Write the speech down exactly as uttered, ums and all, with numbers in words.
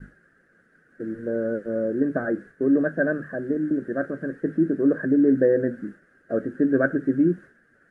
اللي انت عايزه، تقول له مثلا حلل لي، تبعت له مثلا اكسل شيت وتقول له حلل لي البيانات دي، او تكتب له تبعت له سي في